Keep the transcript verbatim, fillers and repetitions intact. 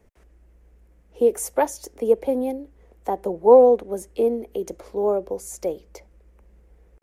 He expressed the opinion that the world was in a deplorable state.